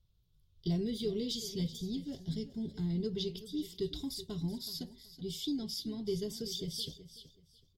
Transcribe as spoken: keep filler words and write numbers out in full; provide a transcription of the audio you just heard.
La mesure législative répond à un objectif de transparence du financement des associations.